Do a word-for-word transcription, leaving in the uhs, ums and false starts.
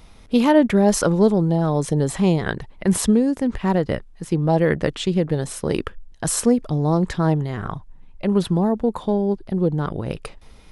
He had a dress of little Nell's in his hand and smoothed and patted it as he muttered that she had been asleep, asleep a long time now, and was marble cold and would not wake.